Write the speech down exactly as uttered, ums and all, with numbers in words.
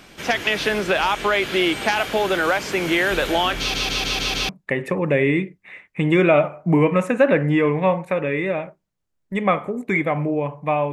Technicians that operate the catapult and arresting gear that launch. Cái chỗ đấy hình như là bướm nó sẽ rất là nhiều đúng không? Sau đấy nhưng mà cũng tùy vào mùa, vào